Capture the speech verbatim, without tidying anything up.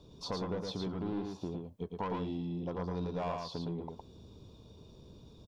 soldi pezzi per turisti e poi la cosa delle tasse lì.